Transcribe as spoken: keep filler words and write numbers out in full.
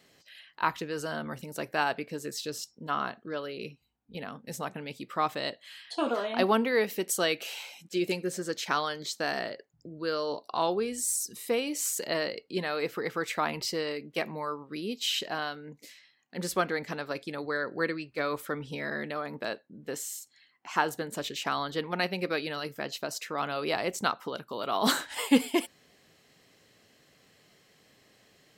activism or things like that, because it's just not really, you know, it's not going to make you profit. Totally. I wonder if it's like, do you think this is a challenge that we'll always face, uh, you know, if we're, if we're trying to get more reach? Um, I'm just wondering kind of like, you know, where, where do we go from here, knowing that this has been such a challenge? And when I think about, you know, like VegFest Toronto, yeah, it's not political at all.